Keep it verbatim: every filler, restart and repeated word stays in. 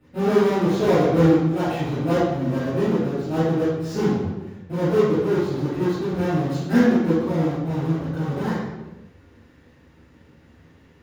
And then on the side, the flashes of lightning there, in it looks like a little sea. And I heard the voices of his companions, and the call upon him to come back.